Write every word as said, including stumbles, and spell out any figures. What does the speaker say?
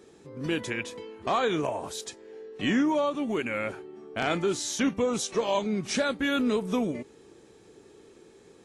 Admit it, I lost. You are the winner, and the super strong champion of the world.